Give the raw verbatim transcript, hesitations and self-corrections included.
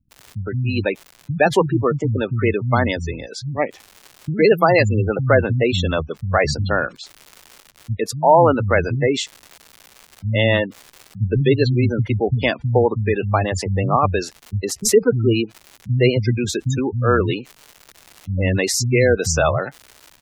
for me, like, that's what people are thinking of creative financing is. Right. Creative financing is in the presentation of the price and terms. It's all in the presentation. And the biggest reason people can't pull the creative financing thing off is, is typically they introduce it too early and they scare the seller.